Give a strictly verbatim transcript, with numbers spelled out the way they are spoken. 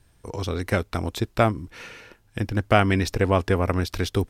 osasi käyttää, mutta sitten tämä entinen pääministeri, valtiovarainministeri Stubb